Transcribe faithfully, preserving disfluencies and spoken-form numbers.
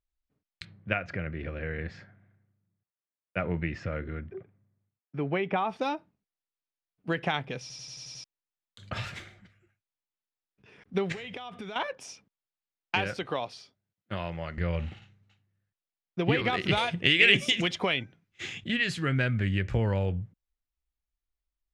That's going to be hilarious. That will be so good. The week after, Rikakis. The week after that, yep. Astacross. Oh my god. The week You're, after that, gonna, is Witch Queen. You just remember your poor old